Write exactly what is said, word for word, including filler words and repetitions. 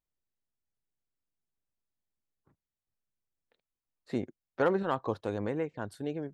Sì, però mi sono accorto che a me le canzoni che mi